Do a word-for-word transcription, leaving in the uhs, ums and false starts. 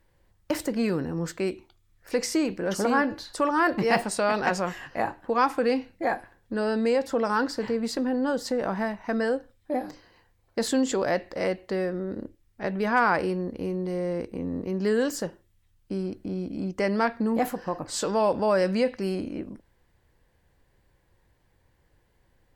eftergivende måske. Fleksibel og tolerant. Sige, tolerant, ja for søren. Altså, ja. Hurra for det. Ja. Noget mere tolerance, det er vi simpelthen nødt til at have, have med. Ja. Jeg synes jo, at, at, øhm, at vi har en, en, en, en ledelse i, i, i Danmark nu, ja, for pokker. Så, hvor, hvor jeg virkelig...